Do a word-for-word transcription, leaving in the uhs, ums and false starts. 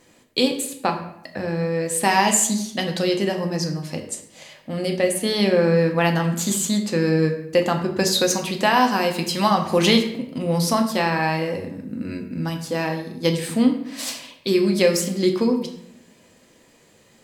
et spa. Euh, ça a assis la notoriété d'Aromazone en fait. On est passé euh, voilà, d'un petit site euh, peut-être un peu post soixante-huit art à effectivement un projet où on sent qu'il y a, ben, qu'il y a, il y a du fond et où il y a aussi de l'écho.